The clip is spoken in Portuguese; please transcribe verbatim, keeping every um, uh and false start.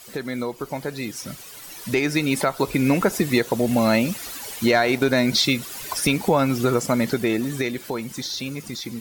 terminou por conta disso. Desde o início ela falou que nunca se via como mãe. E aí durante cinco anos do relacionamento deles, ele foi insistindo, insistindo,